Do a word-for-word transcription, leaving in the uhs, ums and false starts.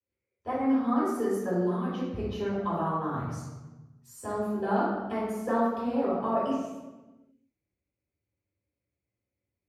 that enhances the larger picture of our lives. Self-love and self-care are essential.